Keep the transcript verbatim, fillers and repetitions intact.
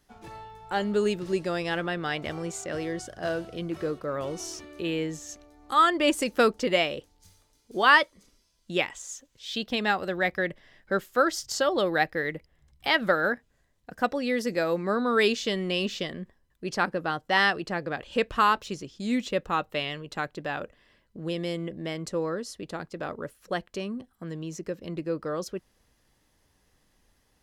unbelievably going out of my mind, Emily Saliers of Indigo Girls is on Basic Folk today. What? Yes. She came out with a record, her first solo record ever, a couple years ago, Murmuration Nation. We talk about that. We talk about hip-hop. She's a huge hip-hop fan. We talked about women mentors. We talked about reflecting on the music of Indigo Girls, which